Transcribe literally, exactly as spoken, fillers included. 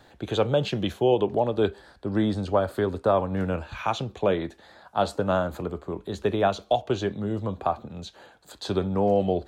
Because I've mentioned before that one of the, the reasons why I feel that Darwin Núñez hasn't played as the nine for Liverpool is that he has opposite movement patterns to the normal